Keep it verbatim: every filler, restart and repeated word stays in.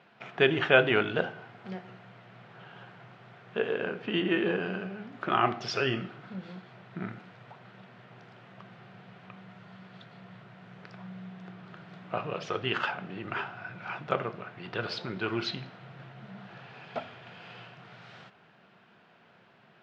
في تاريخ هذه ولا لا؟ في كان عام التسعين. وهو صديق حميم، حضر في درس من دروسي.